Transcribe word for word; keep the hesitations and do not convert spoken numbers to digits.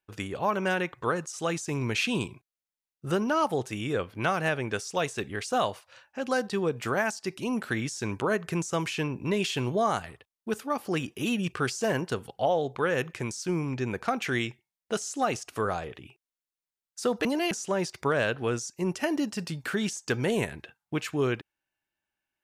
of the automatic bread slicing machine. The novelty of not having to slice it yourself had led to a drastic increase in bread consumption nationwide, with roughly eighty percent of all bread consumed in the country the sliced variety. So banana sliced bread was intended to decrease demand, which would